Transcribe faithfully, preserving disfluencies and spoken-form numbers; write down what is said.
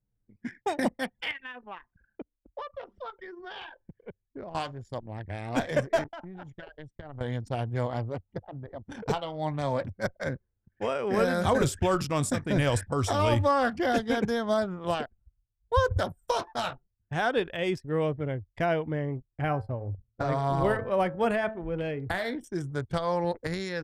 And I was like, what the fuck is that? You know, just something like that. It's, it, you just got, it's kind of an inside joke. I was like, goddamn, I don't want to know it. What, what yeah. is, I would have splurged on something else personally. Oh my God, goddamn! I was like, what the fuck? How did Ace grow up in a Coyote Man household? Like, uh, where, like what happened with Ace? Ace is the total. He is.